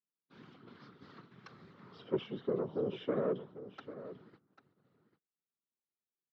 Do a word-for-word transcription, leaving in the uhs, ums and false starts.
This fisher's got a whole shad, a whole shad.